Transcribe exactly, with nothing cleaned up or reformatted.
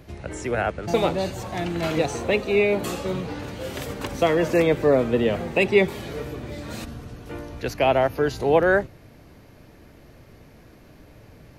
Let's see what happens. So much. And, uh, yes, thank you. Sorry, we're just doing it for a video. Thank you. Just got our first order.